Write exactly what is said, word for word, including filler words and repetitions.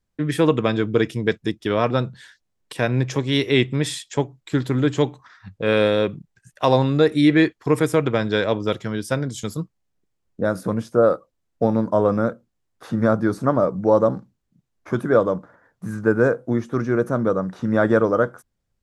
gibi bir şey olurdu bence Breaking Bad'deki gibi. Harbiden kendini çok iyi eğitmiş, çok kültürlü, çok e, alanında iyi bir profesördü bence Abuzer Kömürcü. Sen ne düşünüyorsun? Yani sonuçta onun alanı kimya diyorsun ama bu adam kötü bir adam. Dizide de uyuşturucu üreten bir adam. Kimyager olarak